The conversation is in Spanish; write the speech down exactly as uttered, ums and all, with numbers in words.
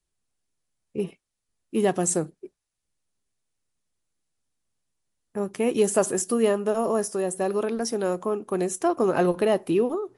Y, y ya pasó. Ok, ¿y estás estudiando o estudiaste algo relacionado con, con esto, con algo creativo?